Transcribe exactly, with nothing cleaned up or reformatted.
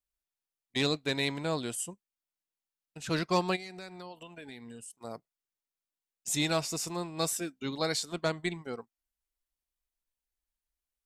Bir yıllık deneyimini alıyorsun. Çocuk olma yeniden ne olduğunu deneyimliyorsun abi. Zihin hastasının nasıl duygular yaşadığını ben bilmiyorum.